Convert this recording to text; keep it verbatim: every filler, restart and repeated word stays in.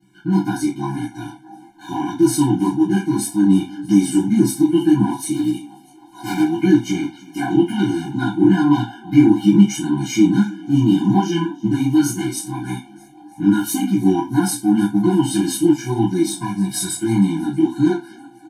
На тази планета хората са облагодетелствани да изобилстват от емоции. Хубавото е, че тялото е една голяма биохимична машина и ние можем да й въздействаме. На всеки го от нас понякога му се е случвало да изпадне в състояние на духа,